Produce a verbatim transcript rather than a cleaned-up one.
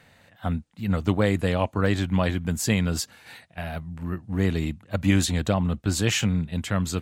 And, you know, the way they operated might have been seen as uh, r- really abusing a dominant position in terms of